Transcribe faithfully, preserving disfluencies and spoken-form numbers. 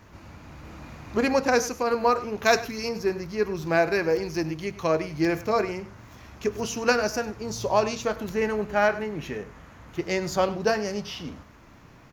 ولی متاسفانه ما اینقدر توی این زندگی روزمره و این زندگی کاری گرفتاریم که اصولا اصلا این سوال هیچ وقت تو ذهنمون طرح نمیشه که انسان بودن یعنی چی؟